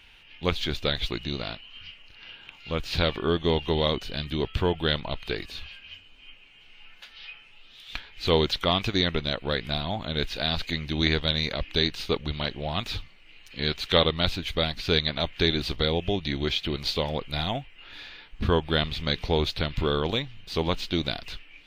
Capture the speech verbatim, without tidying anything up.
Let's just actually do that. Let's have Ergo go out and do a program update. So it's gone to the internet right now, and it's asking, do we have any updates that we might want? It's got a message back saying an update is available. Do you wish to install it now? Programs may close temporarily. So let's do that.